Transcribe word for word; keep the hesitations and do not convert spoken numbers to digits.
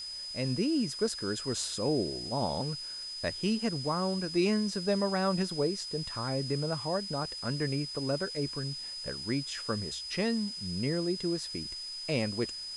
and these whiskers were so long that he had wound the ends of them around his waist and tied them in a hard knot underneath the leather apron that reached from his chin nearly to his feet, and which